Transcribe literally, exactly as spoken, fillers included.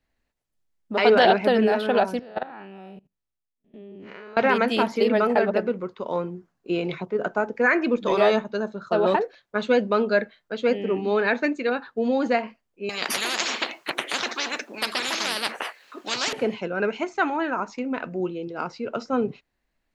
بفضل ايوه، انا اكتر بحب ان ان اشرب العصير انا بتاعها عن- م- مرة عملت بيدي عصير فليفر البنجر حلوة ده كده. بالبرتقال. يعني حطيت قطعت كده، عندي برتقانية بجد؟ حطيتها في طب الخلاط حلو. مع شوية بنجر مع شوية امم. رمان، عارفة انت اللي هو وموزة، يعني اللي هو تاخد بالك من كل حاجة. لا والله كان حلو. انا بحس عموما العصير مقبول، يعني العصير اصلا